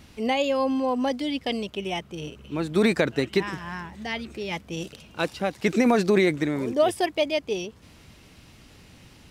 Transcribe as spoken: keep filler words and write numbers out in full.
नहीं, वो मजदूरी करने के लिए आते हैं। मजदूरी करते हैं? कितनी? हाँ, दाढ़ी पे आते हैं। अच्छा, कितनी मजदूरी एक दिन में मिलती है? दो सौ रुपये देते हैं।